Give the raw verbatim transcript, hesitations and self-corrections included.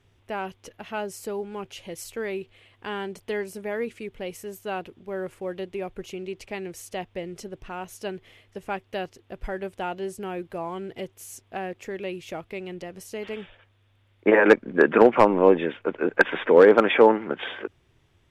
that has so much history, and there's very few places that were afforded the opportunity to kind of step into the past, and the fact that a part of that is now gone, it's uh, truly shocking and devastating. Yeah, look, the, the Old Parliament Village is it's a story of Inishowen. It's